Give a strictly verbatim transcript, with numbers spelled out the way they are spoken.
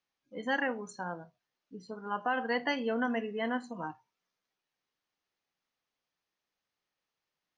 És arrebossada i sobre la part dreta hi ha una meridiana solar.